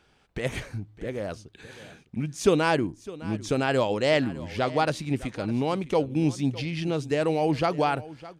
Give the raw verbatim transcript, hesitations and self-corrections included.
Pega, pega essa. No dicionário, no dicionário Aurélio, jaguara significa nome que alguns indígenas deram ao jaguar,